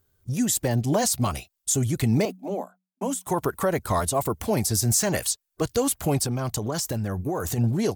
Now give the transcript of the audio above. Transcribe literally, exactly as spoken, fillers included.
You spend less money, so you can make more. Most corporate credit cards offer points as incentives, but those points amount to less than their worth in real